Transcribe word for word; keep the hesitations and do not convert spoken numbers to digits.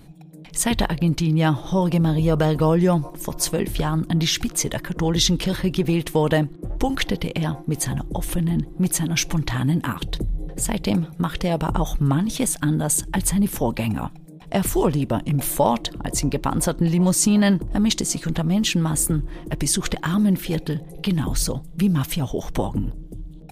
Seit der Argentinier Jorge Maria Bergoglio vor zwölf Jahren an die Spitze der katholischen Kirche gewählt wurde, punktete er mit seiner offenen, mit seiner spontanen Art. Seitdem machte er aber auch manches anders als seine Vorgänger. Er fuhr lieber im Ford als in gepanzerten Limousinen, er mischte sich unter Menschenmassen, er besuchte Armenviertel genauso wie Mafia-Hochburgen.